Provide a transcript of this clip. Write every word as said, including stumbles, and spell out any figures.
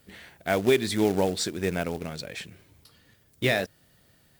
Uh, where does your role sit within that organisation? Yeah.